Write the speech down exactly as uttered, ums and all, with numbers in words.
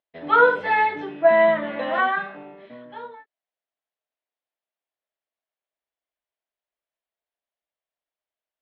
Both sides around.